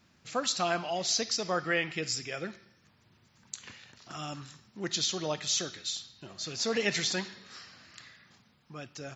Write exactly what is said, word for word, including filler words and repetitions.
First time, all six of our grandkids together, um, which is sort of like a circus. You know, so it's sort of interesting. But uh,